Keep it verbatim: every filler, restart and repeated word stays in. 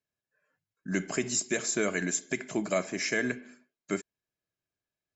Le prédisperseur et le spectrographe échelle peuvent